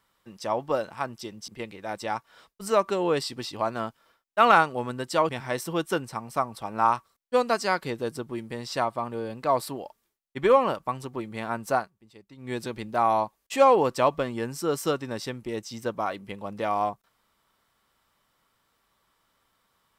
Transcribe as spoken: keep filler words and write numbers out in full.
脚本和剪辑片给大家，不知道各位喜不喜欢呢？当然，我们的胶片还是会正常上传啦。希望大家可以在这部影片下方留言告诉我，也别忘了帮这部影片按赞，并且订阅这个频道哦。需要我脚本颜色设定的，先别急着把影片关掉哦。